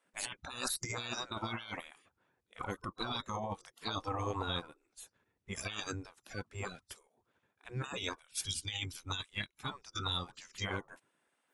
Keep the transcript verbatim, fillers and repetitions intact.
and past the island of Aurelia, the archipelago of the Calderon Islands, the island of Capiato, and many others whose names have not yet come to the knowledge of geography.